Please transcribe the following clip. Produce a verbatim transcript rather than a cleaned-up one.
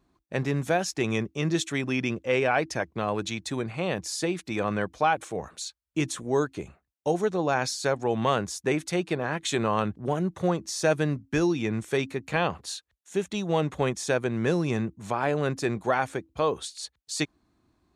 and investing in industry-leading A I technology to enhance safety on their platforms. It's working. Over the last several months, they've taken action on one point seven billion fake accounts, fifty-one point seven million violent and graphic posts,